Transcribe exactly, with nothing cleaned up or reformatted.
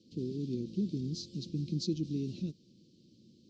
for audio plugins has been considerably enhanced.